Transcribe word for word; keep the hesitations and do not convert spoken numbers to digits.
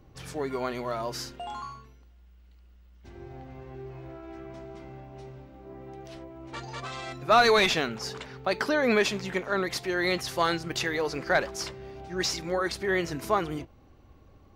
before we go anywhere else. Evaluations. By clearing missions, you can earn experience, funds, materials, and credits. You receive more experience and funds when you